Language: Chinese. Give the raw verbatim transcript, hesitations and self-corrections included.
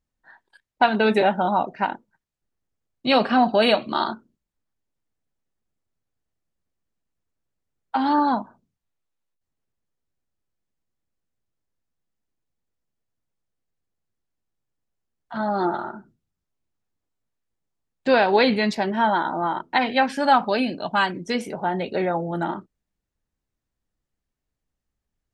他们都觉得很好看。你有看过《火影》吗？哦，啊，对，我已经全看完了。哎，要说到火影的话，你最喜欢哪个人物呢？